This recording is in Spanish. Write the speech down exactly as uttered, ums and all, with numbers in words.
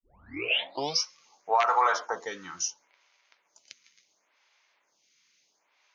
o árboles pequeños.